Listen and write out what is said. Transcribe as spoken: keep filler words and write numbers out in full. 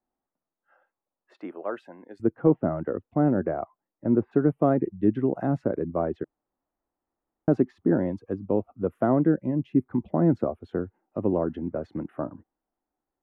Steve Larson is the co-founder of PlannerDAO and the Certified Digital Asset Advisor. He has experience as both the founder and chief compliance officer of a large investment firm.